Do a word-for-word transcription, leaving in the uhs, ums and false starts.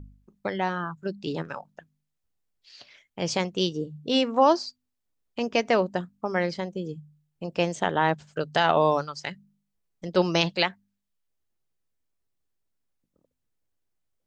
Con la frutilla me gusta. El chantilly. ¿Y vos en qué te gusta comer el chantilly? ¿En qué ensalada de fruta o no sé? ¿En tu mezcla?